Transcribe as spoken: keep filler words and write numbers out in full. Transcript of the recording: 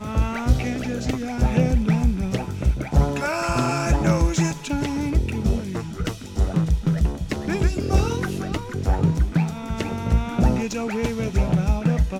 Get away with your mouth up.